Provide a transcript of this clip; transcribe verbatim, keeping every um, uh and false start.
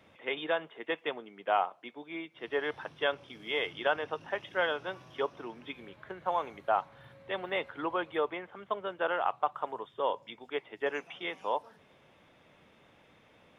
대이란 제재 때문입니다. 미국이 제재를 받지 않기 위해 이란에서 탈출하려는 기업들 움직임이 큰 상황입니다. 때문에 글로벌 기업인 삼성전자를 압박함으로써 미국의 제재를 피해서